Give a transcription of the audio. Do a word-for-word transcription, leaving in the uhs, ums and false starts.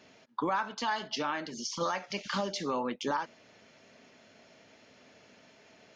Gravitite Giant is a selected cultivar with large